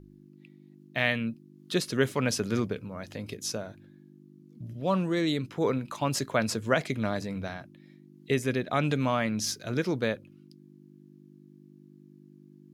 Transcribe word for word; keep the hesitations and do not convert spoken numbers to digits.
And just to riff on this a little bit more, I think it's uh, one really important consequence of recognizing that is that it undermines a little bit